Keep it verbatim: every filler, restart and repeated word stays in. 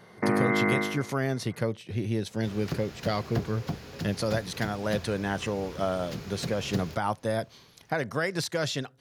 to coach against your friends. He coached. He, he is friends with Coach Kyle Cooper, and so that just kind of led to a natural uh, discussion about that. Had a great discussion